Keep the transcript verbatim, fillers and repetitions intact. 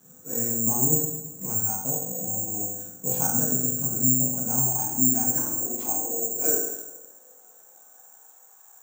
baabuur raaqo oo waxaa dhici jirta in qofka dhaawaca in gaari gacan lagu qaado oo